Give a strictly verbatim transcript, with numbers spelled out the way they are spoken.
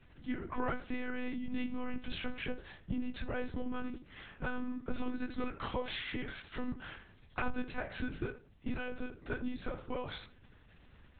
you're a growth area, you need more infrastructure, you need to raise more money, um, as long as it's not a cost shift from other taxes that, you know, that, that New South Wales